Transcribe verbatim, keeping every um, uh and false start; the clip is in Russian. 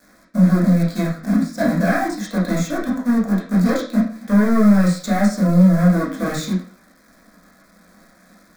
вот никаких там социальных гарантий, что-то еще такое, какой-то поддержки, то сейчас они могут рассчитывать